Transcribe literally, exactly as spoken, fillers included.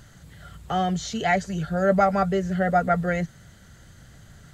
Um, she actually heard about my business, heard about my brand.